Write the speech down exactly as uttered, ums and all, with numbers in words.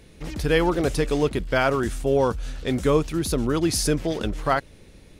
Today we're going to take a look at battery four and go through some really simple and practical